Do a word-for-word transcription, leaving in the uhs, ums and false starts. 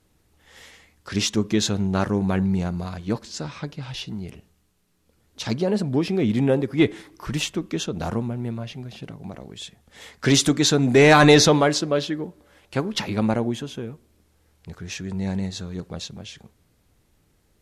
그리스도께서 나로 말미암아 역사하게 하신 일, 자기 안에서 무엇인가 일어나는데 그게 그리스도께서 나로 말미암아 하신 것이라고 말하고 있어요. 그리스도께서 내 안에서 말씀하시고 결국 자기가 말하고 있었어요. 그리스도께서 내 안에서 역 말씀하시고